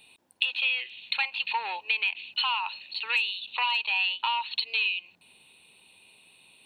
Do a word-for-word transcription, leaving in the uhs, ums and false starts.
It is twenty-four minutes past three, Friday afternoon.